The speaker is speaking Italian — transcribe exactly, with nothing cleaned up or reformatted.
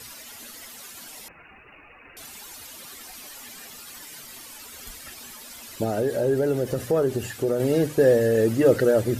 Ma a livello metaforico sicuramente Dio ha creato